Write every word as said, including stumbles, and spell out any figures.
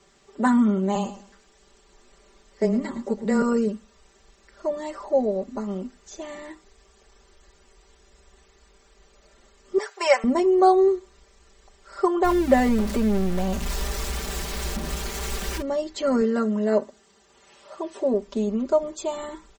bằng mẹ. Gánh nặng cuộc đời, không ai khổ bằng cha. Nước biển mênh mông, không đong đầy tình mẹ. Mây trời lồng lộng, không phủ kín công cha.